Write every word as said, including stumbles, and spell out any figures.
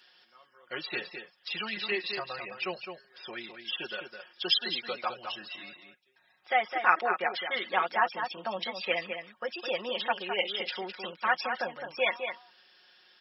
而且其中一些相当严重，所以是的，这是一个当务之急。在司法部表示要加紧行动之前，维基解密上个月释出近八千份文件。